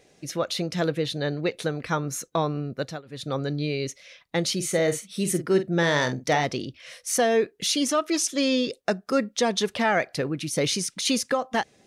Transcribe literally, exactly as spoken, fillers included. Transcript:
He's watching television and Whitlam comes on the television on the news and she he says, he's a good man, Daddy. So she's obviously a good judge of character, would you say? She's she's got that